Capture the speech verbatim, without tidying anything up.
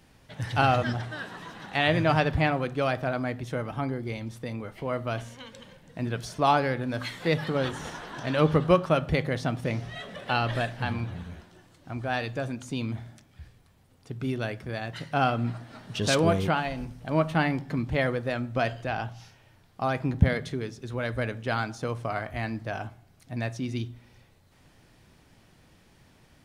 Um, and I didn't know how the panel would go. I thought it might be sort of a Hunger Games thing where four of us ended up slaughtered, and the fifth was an Oprah Book Club pick or something. Uh, but I'm, I'm glad it doesn't seem to be like that. Um, Just so I won't wait. try and I won't try and compare with them, but uh, all I can compare it to is, is what I've read of John so far, and uh, and that's easy.